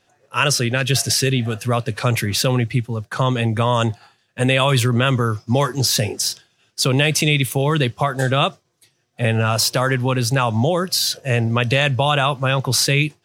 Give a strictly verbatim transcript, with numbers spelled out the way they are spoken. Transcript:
honestly, not just the city, but throughout the country. So many people have come and gone, and they always remember Morton Saints. So in nineteen eighty-four, they partnered up and uh, started what is now Mort's. And my dad bought out my Uncle Sate